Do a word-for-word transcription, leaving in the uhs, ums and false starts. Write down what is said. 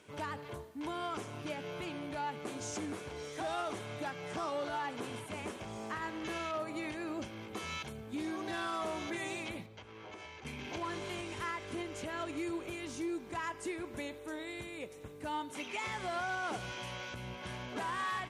got monkey finger, he shoot Coca-Cola, he said, I know you, you know me. One thing I can tell you is you got to be free. Come together right